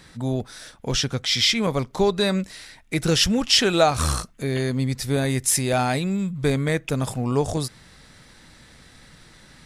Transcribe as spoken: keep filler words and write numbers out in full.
גור עושק הקשישים, אבל קודם, התרשמות שלך אה, ממתווה היציאה, האם באמת אנחנו לא חוזרים